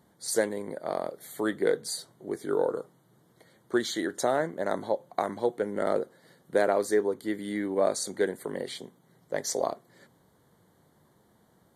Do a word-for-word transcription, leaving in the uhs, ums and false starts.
sending uh, free goods with your order. Appreciate your time, and I'm, ho I'm hoping uh, that I was able to give you uh, some good information. Thanks a lot.